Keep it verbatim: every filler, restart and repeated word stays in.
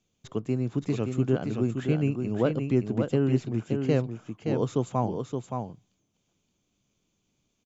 containing footage of children undergoing training in what appeared to be terrorist military camp were also found. Also found.